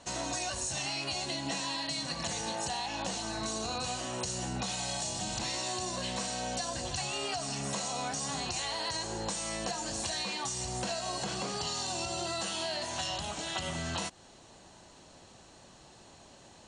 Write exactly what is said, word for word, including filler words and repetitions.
We are singing tonight in the crickets out in the wood. Ooh, don't it feel so right? Don't it sound so good?